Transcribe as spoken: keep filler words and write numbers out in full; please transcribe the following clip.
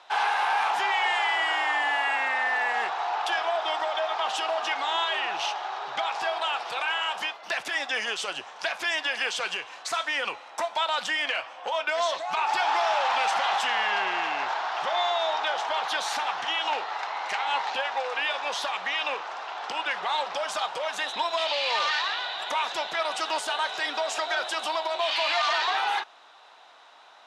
Tirou do goleiro, mas tirou demais. Bateu na trave. Defende, Richard. Defende, Richard. Sabino, com paradinha. Olhou, bateu, gol do Sport. Gol do Sport, Sabino. Categoria do Sabino. Tudo igual, dois a dois em Luvanor. Quarto pênalti do Ceará, que tem dois convertidos. O Luvanor correu pra baixo.